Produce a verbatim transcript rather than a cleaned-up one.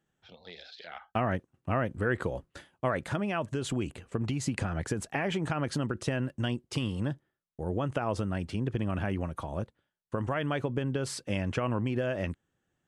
Definitely is, yeah. All right. All right. Very cool. All right. Coming out this week from D C Comics, it's Action Comics number ten nineteen or one thousand nineteen, depending on how you want to call it, from Brian Michael Bendis and John Romita and